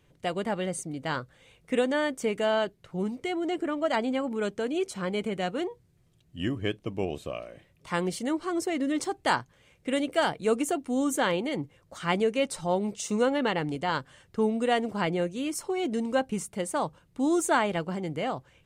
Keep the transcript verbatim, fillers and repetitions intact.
다고 답을 했습니다. 그러나 제가 돈 때문에 그런 것 아니냐고 물었더니 좌의 대답은 You hit the bullseye. 당신은 황소의 눈을 쳤다. 그러니까 여기서 bullseye는 관역의 정중앙을 말합니다. 동그란 관역이 소의 눈과 비슷해서 bullseye라고 하는데요.